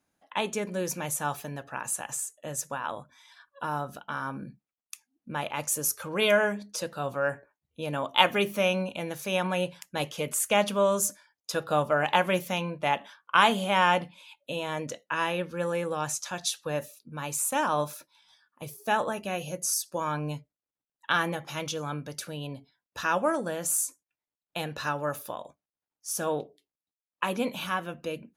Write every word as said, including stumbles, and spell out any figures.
I did lose myself in the process as well of um, my ex's career took over, you know, everything in the family. My kids' schedules took over everything that I had. And I really lost touch with myself. I felt like I had swung on the pendulum between powerless and powerful. So I didn't have a big